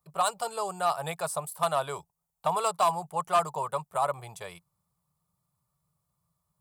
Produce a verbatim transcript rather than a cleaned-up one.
ప్రాంతంలో ఉన్న అనేక సంస్థానాలు తమలో తాము పోట్లాడుకోవటం ప్రారంభించాయి.